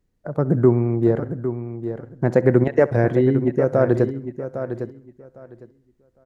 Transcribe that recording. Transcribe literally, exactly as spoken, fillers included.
apa gedung biar gedung biar ngecek gedungnya tiap hari gitu atau ada jadwal gitu atau ada jadwal gitu atau ada jadwal